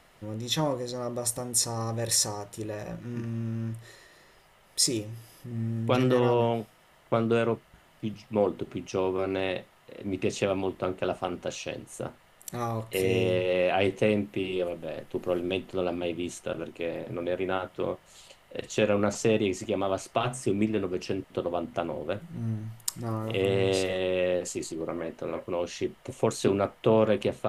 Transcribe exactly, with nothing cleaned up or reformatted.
Diciamo che sono abbastanza versatile. Mm, sì, mm, generale. Quando, quando ero più gi- molto più giovane, eh, mi piaceva molto anche la fantascienza. Ah, ok. E ai tempi, vabbè, tu probabilmente non l'hai mai vista perché non eri nato. eh, C'era una serie che si chiamava Spazio millenovecentonovantanove. Mm, no, non lo conosco. E sì, sicuramente non la conosci. Forse un attore che ha